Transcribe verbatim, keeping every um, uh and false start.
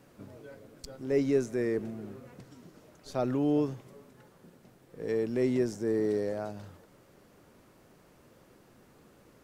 leyes de salud, eh, leyes de... Uh,